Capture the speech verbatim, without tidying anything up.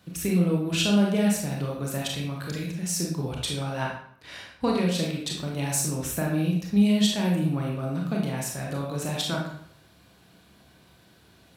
Pszichológussal a gyászfeldolgozás témakörét vesszük górcső alá. Hogyan segítsük a gyászoló személyt, milyen stádiumai vannak a gyászfeldolgozásnak?